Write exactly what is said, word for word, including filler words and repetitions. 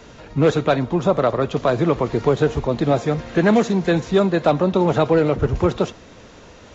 No es el plan Impulsa, pero aprovecho para decirlo porque puede ser su continuación. Tenemos intención de, tan pronto como se aprueben los presupuestos,